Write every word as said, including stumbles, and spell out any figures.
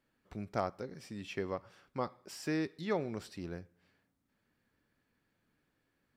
puntata che si diceva: ma se io ho uno stile,